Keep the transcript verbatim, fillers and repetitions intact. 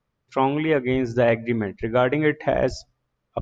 strongly against the agreement, regarding it as a